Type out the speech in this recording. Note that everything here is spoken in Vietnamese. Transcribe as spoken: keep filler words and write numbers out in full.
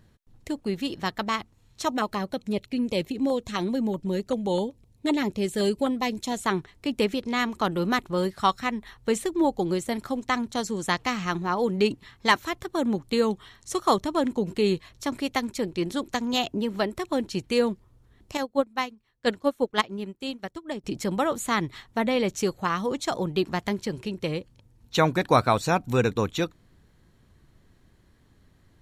Thưa quý vị và các bạn, trong báo cáo cập nhật kinh tế vĩ mô tháng mười một mới công bố, Ngân hàng Thế giới World Bank cho rằng kinh tế Việt Nam còn đối mặt với khó khăn với sức mua của người dân không tăng cho dù giá cả hàng hóa ổn định, lạm phát thấp hơn mục tiêu, xuất khẩu thấp hơn cùng kỳ, trong khi tăng trưởng tín dụng tăng nhẹ nhưng vẫn thấp hơn chỉ tiêu. Theo World Bank, cần khôi phục lại niềm tin và thúc đẩy thị trường bất động sản, và đây là chìa khóa hỗ trợ ổn định và tăng trưởng kinh tế. Trong kết quả khảo sát vừa được tổ chức